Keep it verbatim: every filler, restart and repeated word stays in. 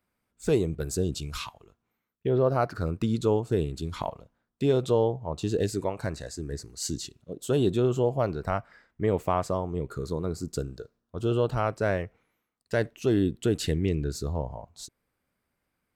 肺炎本身已经好了，比如说他可能第一周肺炎已经好了，第二周、哦、其实 X 光看起来是没什么事情，所以也就是说患者他没有发烧没有咳嗽，那个是真的、哦、就是说他在在最最前面的时候、哦、